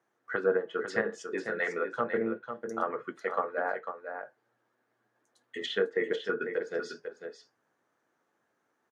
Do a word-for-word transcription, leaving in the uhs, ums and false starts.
Presidential Tints is the name of the company. Um, if we click on that, click on that, it should take us to the business. business.